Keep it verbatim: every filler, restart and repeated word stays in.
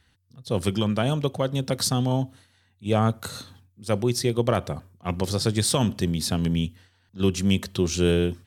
no co, wyglądają dokładnie tak samo jak zabójcy jego brata. Albo w zasadzie są tymi samymi ludźmi, którzy